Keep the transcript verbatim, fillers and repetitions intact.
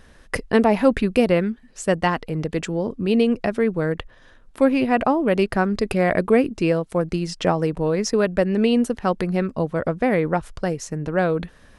"And I hope you get him," said that individual, meaning every word, for he had already come to care a great deal for these jolly boys who had been the means of helping him over a very rough place in the road.